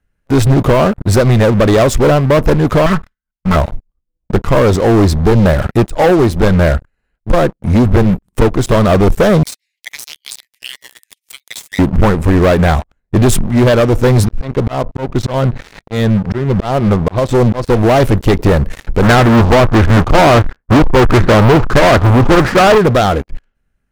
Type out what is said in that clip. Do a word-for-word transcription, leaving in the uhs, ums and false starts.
this new car? Does that mean everybody else went out and bought that new car? No. The car has always been there. It's always been there. But you've been focused on other things. Point for you right now. You just you had other things to think about, focus on, and dream about, and the hustle and bustle of life had kicked in. But now that you've bought this new car, you're focused on this car because you're so excited about it.